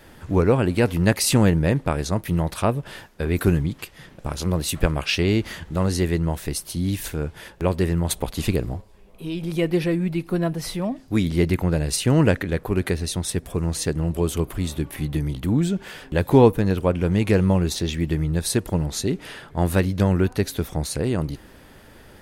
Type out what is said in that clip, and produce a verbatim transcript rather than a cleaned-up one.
ou alors à l'égard d'une action elle-même, par exemple une entrave euh, économique, par exemple dans les supermarchés, dans les événements festifs, euh, lors d'événements sportifs également. Et il y a déjà eu des condamnations ? Oui, il y a des condamnations. La, la Cour de cassation s'est prononcée à de nombreuses reprises depuis deux mille douze. La Cour européenne des droits de l'homme également, le seize juillet deux mille neuf, s'est prononcée en validant le texte français et en disant